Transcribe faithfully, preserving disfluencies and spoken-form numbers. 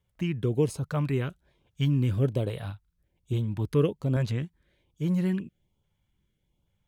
ᱞᱟᱹᱠᱛᱤ ᱰᱚᱜᱚᱨ ᱥᱟᱠᱟᱢ ᱨᱮᱭᱟᱜ ᱤᱧ ᱱᱮᱦᱚᱨ ᱫᱟᱲᱮᱭᱟᱜᱼᱟ ᱾ ᱤᱧ ᱵᱚᱛᱚᱨᱚᱜ ᱠᱟᱱᱟ ᱡᱮ ᱤᱧᱨᱮᱱ